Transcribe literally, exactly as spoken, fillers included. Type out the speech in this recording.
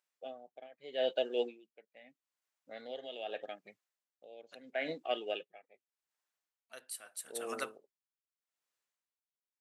अ, पराठे ज़्यादातर लोग यूज़ करते हैं अ, नॉर्मल वाले पराठे और सम टाइम आलू वाले पराठे। अच्छा, अच्छा, अच्छा मतलब तो